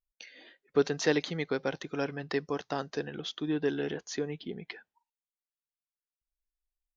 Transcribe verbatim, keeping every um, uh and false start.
Il potenziale chimico è particolarmente importante nello studio delle reazioni chimiche.